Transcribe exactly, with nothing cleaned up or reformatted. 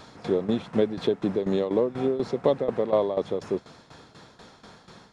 medici epidemiologi, se poate apela la această